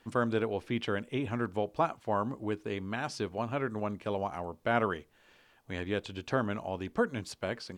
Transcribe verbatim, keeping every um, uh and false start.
confirmed that it will feature an eight hundred volt platform with a massive one hundred one kilowatt hour battery. We have yet to determine all the pertinent specs,